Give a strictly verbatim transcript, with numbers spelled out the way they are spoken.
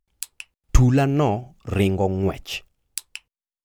Tula no ringo ng'wech.